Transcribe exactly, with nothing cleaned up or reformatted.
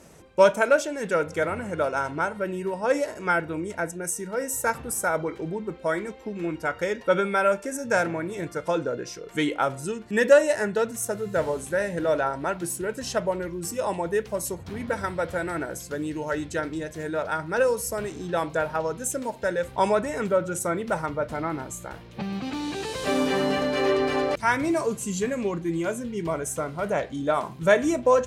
با تلاش نجاتگران هلال احمر و نیروهای مردمی از مسیرهای سخت و صعب العبور به پایین کوه منتقل و به مراکز درمانی انتقال داده شد. وی افزود ندای امداد صد و دوازده هلال احمر به صورت شبانه روزی آماده پاسخگویی به هموطنان است و نیروهای جمعیت هلال احمر استان ایلام در حوادث مختلف آماده امدادرسانی به هموطنان هستند. تامین اکسیژن مورد نیاز بیمارستان‌ها در ایلام. ولی باج